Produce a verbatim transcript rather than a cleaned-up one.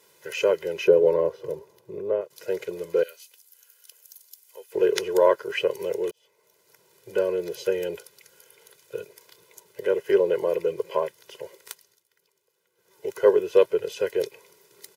The shotgun shell went off, so I'm not thinking the best. Hopefully it was a rock or something that was down in the sand. But I got a feeling it might have been the pot. So we'll cover this up in a second